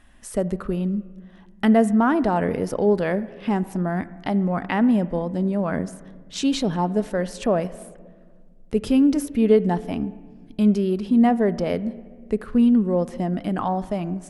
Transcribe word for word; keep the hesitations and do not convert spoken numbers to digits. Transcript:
said the queen, "and as my daughter is older, handsomer, and more amiable than yours, she shall have the first choice." The king disputed nothing. Indeed, he never did. The queen ruled him in all things.